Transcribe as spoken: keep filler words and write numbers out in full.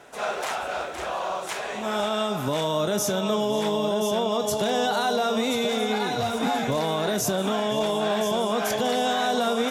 وارث نطق علوی، وارث نطق علوی.